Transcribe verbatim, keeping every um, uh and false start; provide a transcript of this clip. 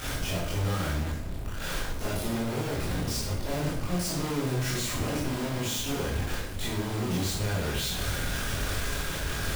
Chapter nine. That the Americans applied a principle of interest rightly understood to religious matters.